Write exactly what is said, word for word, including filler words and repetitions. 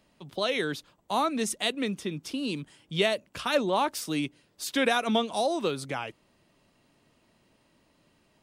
players on this Edmonton team, yet Kyle Loxley stood out among all of those guys.